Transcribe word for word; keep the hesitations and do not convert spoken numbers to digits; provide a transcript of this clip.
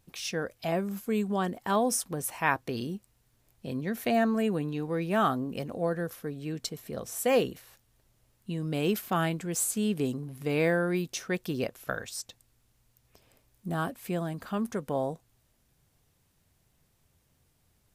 sure everyone else was happy in your family when you were young in order for you to feel safe, you may find receiving very tricky at first. Not feeling comfortable